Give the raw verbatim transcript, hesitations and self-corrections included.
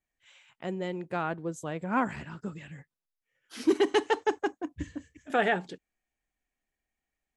And then God was like, all right, I'll go get her. If I have to.